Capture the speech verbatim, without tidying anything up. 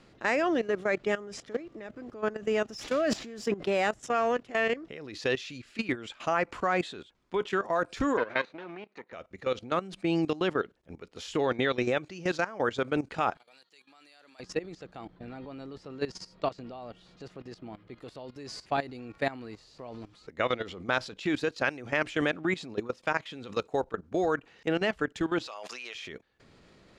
I only live right down the street, and I've been going to the other stores using gas all the time. Haley says she fears high prices. Butcher Arturo has no meat to cut because none's being delivered. And with the store nearly empty, his hours have been cut. I'm going to take money out of my savings account, and I'm going to lose at least one thousand dollars just for this month because all these fighting families problems. The governors of Massachusetts and New Hampshire met recently with factions of the corporate board in an effort to resolve the issue.